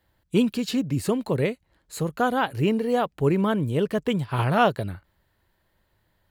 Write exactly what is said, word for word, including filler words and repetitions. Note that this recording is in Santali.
ᱤᱧ ᱠᱤᱪᱷᱤ ᱫᱤᱥᱚᱢ ᱠᱚᱨᱮ ᱥᱚᱨᱠᱟᱨᱟᱜ ᱨᱤᱱ ᱨᱮᱭᱟᱜ ᱯᱚᱨᱤᱢᱟᱱ ᱧᱮᱞ ᱠᱟᱛᱮᱧ ᱦᱟᱦᱟᱲᱟ ᱟᱠᱟᱱᱟ ᱾